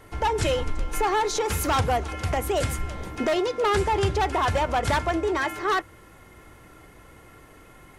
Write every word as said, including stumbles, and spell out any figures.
त्यांचे सहर्ष स्वागत. तसेच दैनिक महानकरीच्या दहाव्या वर्धापन दिनास हा